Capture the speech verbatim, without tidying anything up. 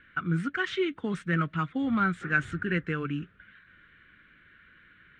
難しいコースでのパフォーマンスが優れており、